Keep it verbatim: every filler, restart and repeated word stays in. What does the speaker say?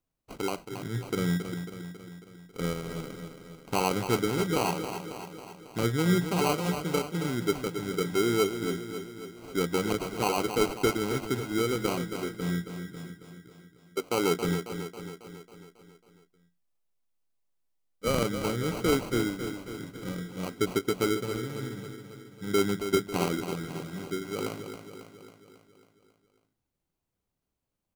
Salário é bem legal, mas não me falaram assim da comida, se a comida é boa, se, se é bom, mas falaram que a experiência de dia é legal, também. Você falou também. Ah, mas não sei se a P P T falou também, não deu muitos detalhes, não sei se ela...